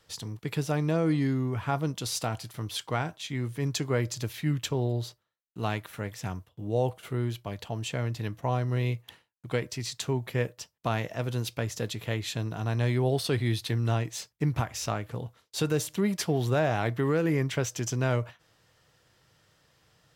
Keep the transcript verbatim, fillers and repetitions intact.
system, because I know you haven't just started from scratch. You've integrated a few tools, like, for example, Walkthroughs by Tom Sherrington in Primary, the Great Teacher Toolkit by Evidence-Based Education, and I know you also use Jim Knight's Impact Cycle. So there's three tools there. I'd be really interested to know.